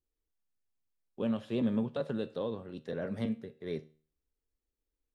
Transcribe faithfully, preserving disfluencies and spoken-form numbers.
Bueno, sí, a mí me gusta hacer de todo, literalmente, de